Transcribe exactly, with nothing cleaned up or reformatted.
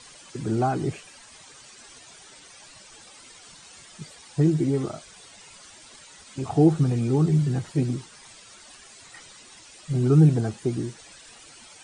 بالله عليك. مستحيل تجيبها. الخوف من اللون البنفسجي، من اللون البنفسجي